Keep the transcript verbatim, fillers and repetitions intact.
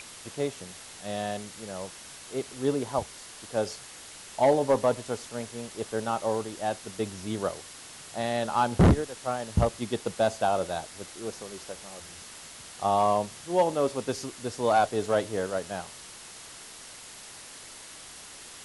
education, and you know, it really helps because all of our budgets are shrinking if they're not already at the big zero. And I'm here to try and help you get the best out of that with, with some of these technologies. Um, who all knows what this, this little app is right here, right now?